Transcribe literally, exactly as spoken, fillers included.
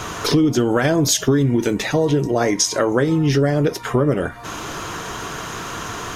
includes a round screen with intelligent lights arranged around its perimeter.